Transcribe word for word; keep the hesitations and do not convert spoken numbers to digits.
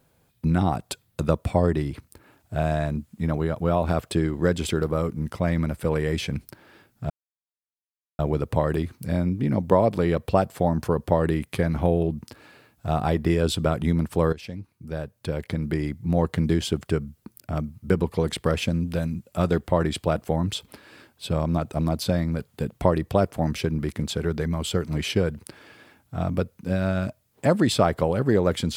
not the party. And, you know, we we all have to register to vote and claim an affiliation uh, with a party. And, you know, broadly, a platform for a party can hold uh, ideas about human flourishing that uh, can be more conducive to uh, biblical expression than other parties' platforms. So I'm not I'm not saying that, that party platforms shouldn't be considered. They most certainly should. Uh, but uh, every cycle, every election